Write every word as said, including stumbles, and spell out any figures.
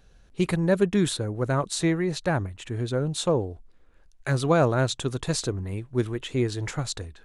he can never do so without serious damage to his own soul, as well as to the testimony with which he is entrusted.